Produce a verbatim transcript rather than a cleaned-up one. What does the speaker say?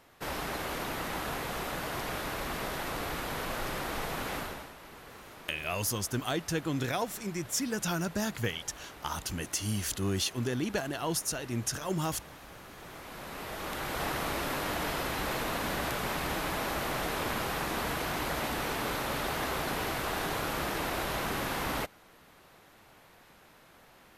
Raus aus dem Alltag und rauf in die Zillertaler Bergwelt. Atme tief durch und erlebe eine Auszeit in traumhaft